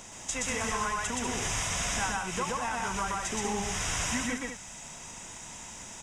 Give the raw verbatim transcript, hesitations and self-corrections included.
if you have the right tool. Now, if you don't have the right tool, you can get